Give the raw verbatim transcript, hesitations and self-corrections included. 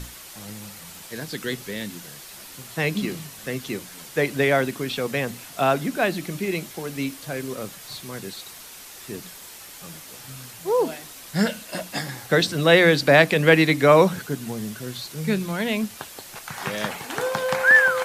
Hey, that's a great band, you guys. Thank you. Thank you. They they are the Quiz Show Band. Uh, you guys are competing for the title of Smartest Kid on the Floor. Kirsten Layer is back and ready to go. Good morning, Kirsten. Good morning. Yeah.